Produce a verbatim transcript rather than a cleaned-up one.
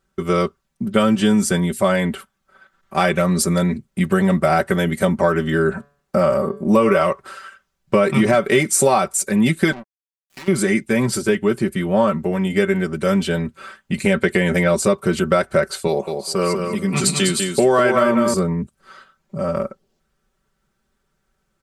the dungeons and you find items, and then you bring them back and they become part of your uh, loadout. But you have eight slots, and you could use eight things to take with you if you want. But when you get into the dungeon, you can't pick anything else up because your backpack's full. So, so you can just choose four, four items, items and uh,